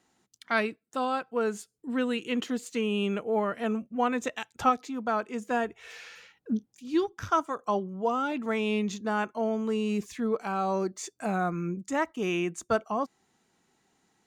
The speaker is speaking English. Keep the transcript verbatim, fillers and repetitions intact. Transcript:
I thought was really interesting or and wanted to a- talk to you about is that you cover a wide range, not only throughout um, decades, but also